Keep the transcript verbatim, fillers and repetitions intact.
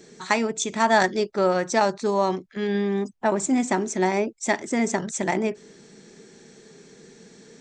还有其他的那个叫做嗯，啊，我现在想不起来，想现在想不起来那